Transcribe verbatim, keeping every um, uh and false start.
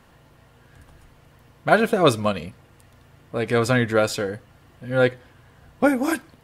Imagine if that was money. Like, it was on your dresser. And you're like, wait, what?